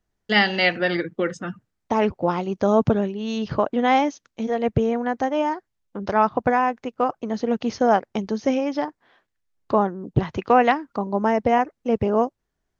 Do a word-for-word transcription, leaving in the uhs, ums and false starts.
La nerd del curso. tal cual y todo prolijo. Y una vez ella le pide una tarea, un trabajo práctico, y no se lo quiso dar. Entonces ella, con plasticola, con goma de pegar, le pegó